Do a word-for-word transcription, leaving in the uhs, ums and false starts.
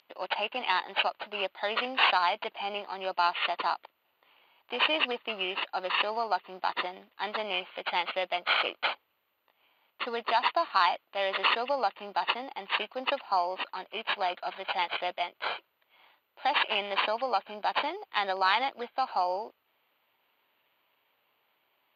or taken out and swapped to the opposing side depending on your bath setup. This is with the use of a silver locking button underneath the transfer bench seat. To adjust the height, there is a silver locking button and sequence of holes on each leg of the transfer bench. Press in the silver locking button and align it with the hole